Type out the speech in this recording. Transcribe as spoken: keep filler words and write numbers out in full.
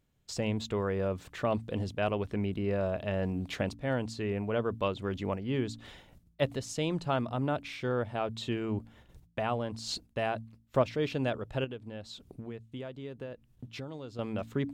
same story of Trump and his battle with the media and transparency and whatever buzzwords you want to use. At the same time, I'm not sure how to balance that frustration, that repetitiveness with the idea that journalism, a free